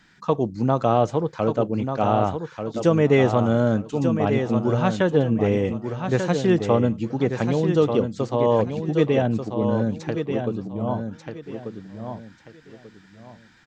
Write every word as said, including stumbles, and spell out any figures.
하고 문화가 서로 다르다 보니까 이 점에 대해서는 좀 많이 공부를 하셔야 되는데, 근데 사실 저는 미국에 다녀온 적이 없어서 미국에 대한 부분은 잘 모르거든요.